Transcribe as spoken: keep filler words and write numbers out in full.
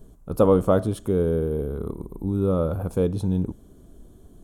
Og der var vi faktisk øh, ude og have fat i sådan en